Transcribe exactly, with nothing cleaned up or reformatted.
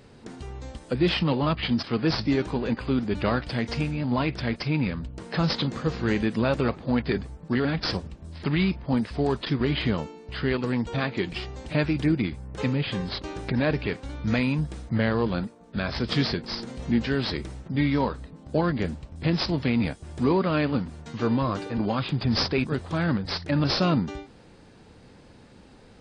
Additional options for this vehicle include the dark titanium, light titanium, custom perforated leather appointed, rear axle, three point four two ratio, trailering package, heavy duty, emissions, Connecticut, Maine, Maryland, Massachusetts, New Jersey, New York, Oregon, Pennsylvania, Rhode Island, Vermont and Washington state requirements, and the Sun.